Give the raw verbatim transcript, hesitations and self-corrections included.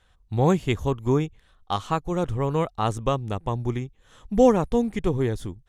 মই শেষত গৈ আশা কৰা ধৰণৰ আচবাব নাপাম বুলি বৰ আতংকিত হৈ আছোঁ।